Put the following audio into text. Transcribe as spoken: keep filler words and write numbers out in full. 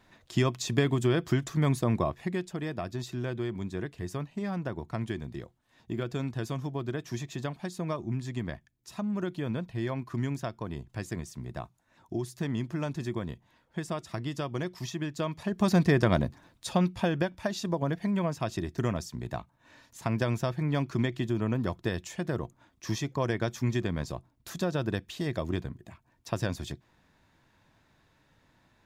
기업 지배구조의 불투명성과 회계 처리의 낮은 신뢰도의 문제를 개선해야 한다고 강조했는데요. 이 같은 대선 후보들의 주식시장 활성화 움직임에 찬물을 끼얹는 대형 금융사건이 발생했습니다. 오스템 임플란트 직원이 회사 자기 자본의 구십일 점 팔 퍼센트에 해당하는 천팔백팔십억 원을 횡령한 사실이 드러났습니다. 상장사 횡령 금액 기준으로는 역대 최대로 주식 거래가 중지되면서 투자자들의 피해가 우려됩니다. 자세한 소식